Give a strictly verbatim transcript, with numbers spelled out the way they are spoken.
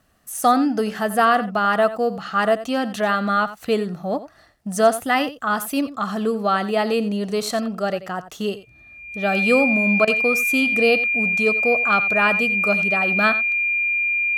सन् दुई हजार बाह्रको भारतीय ड्रामा फिल्म हो जसलाई आसिम अहलुवालियाले निर्देशन गरेका थिए र यो मुम्बईको सी ग्रेड उद्योगको आपराधिक गहिराइमा